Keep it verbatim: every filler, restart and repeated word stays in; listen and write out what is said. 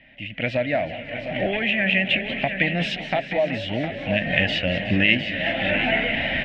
empresarial. Hoje a gente apenas atualizou, né, essa lei